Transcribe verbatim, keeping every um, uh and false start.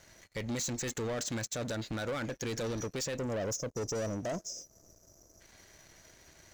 Admission fee two hours mess charge అంటున్నారు. అంటే three thousand rupees అయితే మీరు ఎక్స్ట్రా పే చేయాలంట.